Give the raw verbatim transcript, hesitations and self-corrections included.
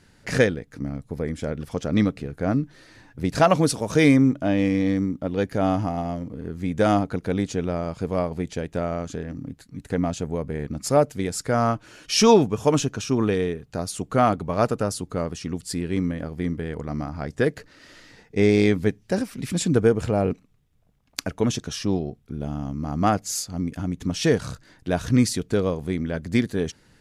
חלק מהכובעים לפחות שאני מכיר כאן. ואיתך אנחנו משוחחים על רקע הוועידה הכלכלית של החברה הערבית שהייתה, שהתקיימה השבוע בנצרת, והיא עסקה שוב בכל מה שקשור לתעסוקה, הגברת התעסוקה ושילוב צעירים ערבים בעולם ההייטק. ותכף, לפני שנדבר בכלל על כל מה שקשור למאמץ המתמשך להכניס יותר ערבים, להגדיל את